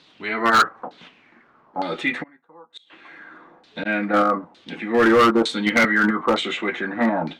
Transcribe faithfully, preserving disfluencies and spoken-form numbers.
we have our uh, T twenty Torx. And um, if you've already ordered this, then you have your new pressure switch in hand.